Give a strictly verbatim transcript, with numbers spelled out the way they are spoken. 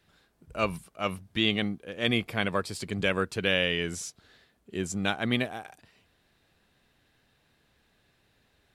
of of being in any kind of artistic endeavor today is is not. I mean. I,